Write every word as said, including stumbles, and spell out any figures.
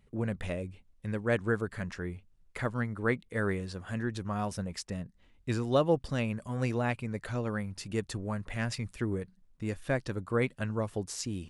Winnipeg, in the Red River Country, covering great areas of hundreds of miles in extent, is a level plain only lacking the coloring to give to one passing through it the effect of a great unruffled sea.